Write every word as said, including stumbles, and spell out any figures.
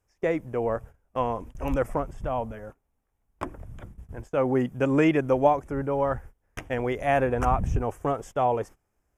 escape door um, on their front stall there. And so we deleted the walk-through door and we added an optional front stall